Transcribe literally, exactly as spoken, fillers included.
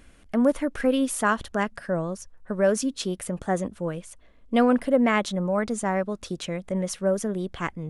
And with her pretty, soft black curls, her rosy cheeks and pleasant voice, no one could imagine a more desirable teacher than Miss Rosalie Patton.